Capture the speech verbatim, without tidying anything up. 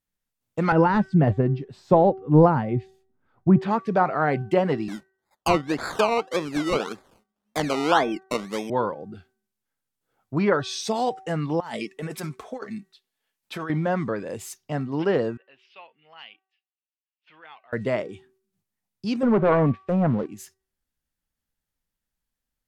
In my last message, Salt Life, we talked about our identity as the salt of the earth and the light of the world. We are salt and light, and it's important to remember this and live as salt and light throughout our day, even with our own families.